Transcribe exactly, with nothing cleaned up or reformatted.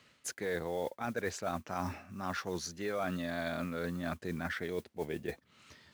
adresáta nášho zdieľania tej našej odpovede.